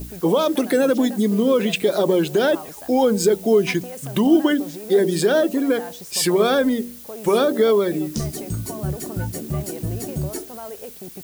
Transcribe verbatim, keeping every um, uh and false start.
Вам только надо будет немножечко обождать, он закончит дубль и обязательно с вами поговорит.